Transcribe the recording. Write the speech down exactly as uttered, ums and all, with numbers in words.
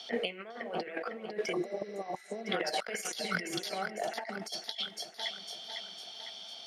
est membre de la communauté Bourgoin-Franc de la presqu'île de Guérande Atlantique.